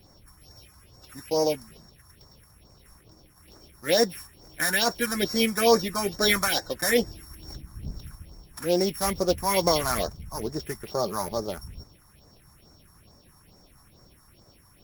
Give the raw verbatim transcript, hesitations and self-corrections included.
You follow red, and after the machine goes, you go bring them back, okay? They need some for the twelve mile an hour. Oh, we'll just take the front row. How's that?